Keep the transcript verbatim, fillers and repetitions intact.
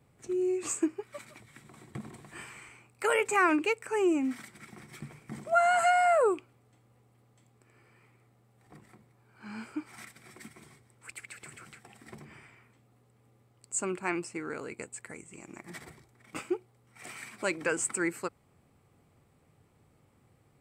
Jeeves. Go to town, get clean. Woohoo! Sometimes he really gets crazy in there. Like does three flips.